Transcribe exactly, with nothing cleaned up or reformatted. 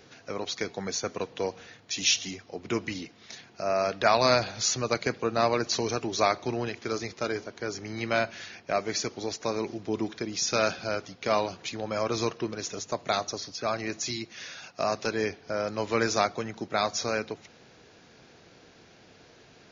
Evropské komise pro to příští období. Dále jsme také projednávali celou řadu zákonů, některé z nich tady také zmíníme. Já bych se pozastavil u bodu, který se týkal přímo mého rezortu, Ministerstva práce a sociálních věcí, a tedy novely zákoníku práce. Je to